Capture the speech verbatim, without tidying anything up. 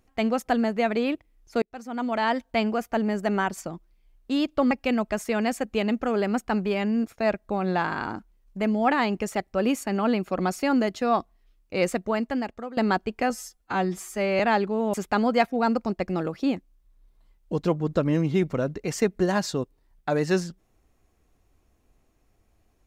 tengo hasta el mes de abril, soy persona moral, tengo hasta el mes de marzo. Y toma que en ocasiones se tienen problemas también, Fer, con la demora en que se actualice, ¿no?, la información. De hecho, eh, se pueden tener problemáticas al ser algo, estamos ya jugando con tecnología. Otro punto también muy importante, ese plazo, a veces